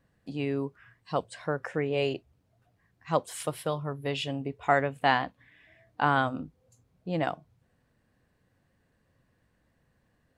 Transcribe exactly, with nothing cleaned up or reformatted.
You helped her create, helped fulfill her vision, be part of that. Um, you know,